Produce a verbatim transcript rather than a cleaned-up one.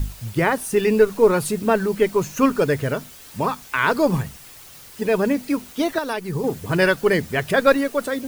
Gas सिलिन्डरको रसिदमा लुकेको शुल्क देखेर म आगो भएँ, किनभने त्यो केका लागि हो भनेर कुनै व्याख्या गरिएको छैन।